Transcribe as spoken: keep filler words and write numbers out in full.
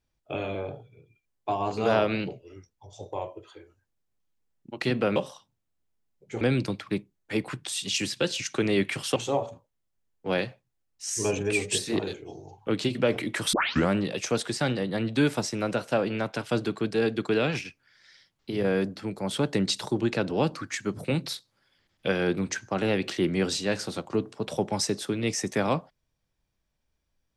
Euh, Par Bah, hasard, euh, hum, bon, je comprends pas à peu près. ok, bah, mort. Cursor, Même dans tous les. Bah, écoute, si- je sais pas si je connais Cursor. cursor, Ouais. bah, je C'est- vais Tu, tu noter ça et sais. je... Ok, bah, Cu- Cursor, c'est un i- tu vois ce que c'est un, un I deux? Enfin, c'est une, interta- une interface de, coda- de codage. Et euh, donc, en soi, tu as une petite rubrique à droite où tu peux prompt. Euh, donc, tu peux parler avec les meilleurs I A, que ce soit Claude Pro trois point sept Sonnet, et cetera.